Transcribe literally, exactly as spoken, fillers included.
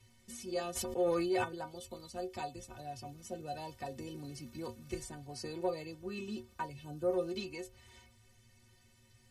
Hoy hablamos con los alcaldes, vamos a saludar al alcalde del municipio de San José del Guaviare, Willy Alejandro Rodríguez.